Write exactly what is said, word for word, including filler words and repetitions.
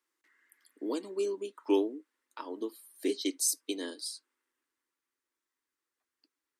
When will we grow out of fidget spinners?